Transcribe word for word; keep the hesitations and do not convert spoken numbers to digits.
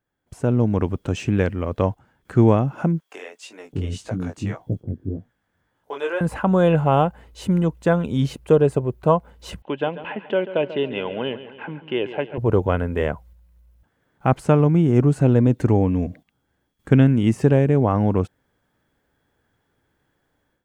압살롬으로부터 신뢰를 얻어 그와 함께 지내기 시작하지요. 오늘은 사무엘하 십육 장 이십 절에서부터 십구 장 팔 절까지의 내용을 함께 살펴보려고 하는데요. 압살롬이 예루살렘에 들어온 후 그는 이스라엘의 왕으로서